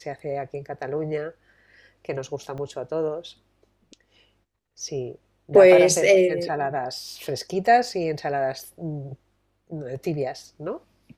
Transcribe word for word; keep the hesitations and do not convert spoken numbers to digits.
se hace aquí en Cataluña, que nos gusta mucho a todos. Sí, da pues, para hacer eh... ensaladas fresquitas y ensaladas mm, tibias, ¿no?